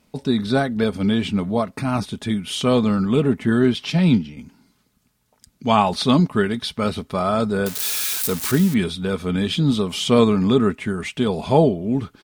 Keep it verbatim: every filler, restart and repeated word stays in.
The exact definition of what constitutes Southern literature is changing. While some critics specify that the previous definitions of Southern literature still hold,